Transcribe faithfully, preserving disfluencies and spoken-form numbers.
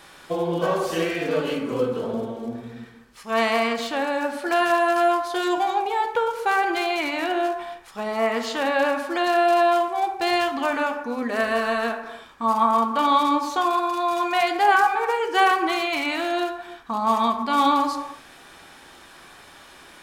Au lancer de rigodon. Fraîches fleurs seront bientôt fanées, fraîches fleurs vont perdre leur couleur. En dansant, mesdames, les années, en dansant.